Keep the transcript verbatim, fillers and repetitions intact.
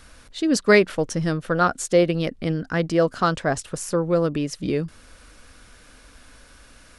She was grateful to him for not stating it in ideal contrast with Sir Willoughby's view.